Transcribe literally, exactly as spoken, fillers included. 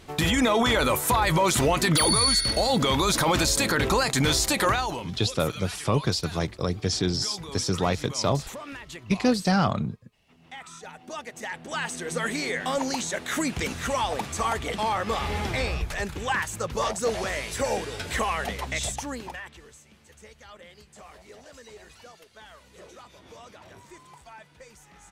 Did you know we are the five most wanted Go-Go's? All Go-Go's come with a sticker to collect in the sticker album. Just the, the focus of like like this is this is life itself. It goes down. X-Shot Bug Attack blasters are here. Unleash a creeping, crawling target. Arm up, aim, and blast the bugs away. Total carnage. Extreme accuracy to take out any target. The Eliminator's double barrel can drop a bug up to fifty-five paces.